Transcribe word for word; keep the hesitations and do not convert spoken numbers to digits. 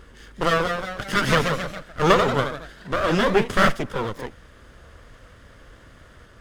But I, I can't help it a little bit, but I'm not be party politic.